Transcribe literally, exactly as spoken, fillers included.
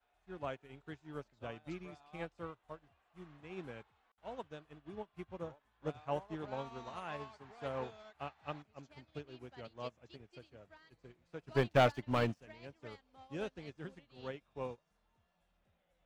your life. It increases your risk of diabetes, cancer, heart, you name it, all of them. And we want people to live healthier, longer lives. And so uh, I'm I'm completely with you. I love. I think it's such a it's a such a fantastic mindset answer. The other thing is there's a great quote